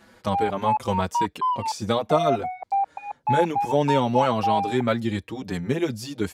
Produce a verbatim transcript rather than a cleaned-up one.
tempérament chromatique occidental, mais nous pouvons néanmoins engendrer malgré tout des mélodies de